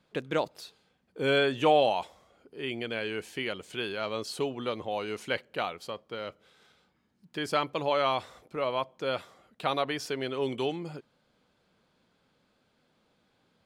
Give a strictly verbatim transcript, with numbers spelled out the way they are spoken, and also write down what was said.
ett brott? Uh, ja, ingen är ju felfri. Även solen har ju fläckar. Så att, uh, till exempel har jag prövat uh, cannabis i min ungdom.